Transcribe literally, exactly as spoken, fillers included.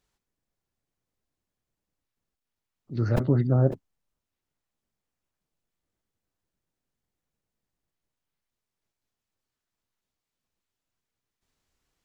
दूसरा पूछ लो यार।